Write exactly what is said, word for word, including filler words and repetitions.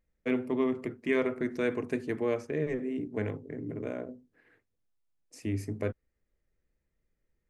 ver un poco de perspectiva respecto a deportes que puedo hacer y bueno, en verdad, sí, simpatía.